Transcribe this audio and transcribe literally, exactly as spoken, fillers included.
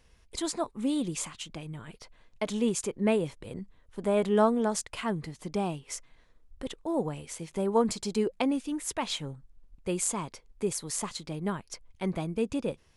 It was not really Saturday night, at least it may have been, for they had long lost count of the days. But always, if they wanted to do anything special, they said this was Saturday night, and then they did it.